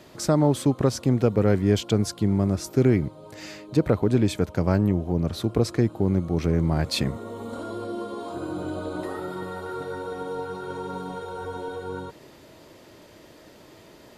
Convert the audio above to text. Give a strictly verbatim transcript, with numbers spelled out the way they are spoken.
Таксама ў Супраскім Дабравешчанскім манастыры, дзе праходзілі святкаванні ў гонар Супраскай іконы Божай Маці.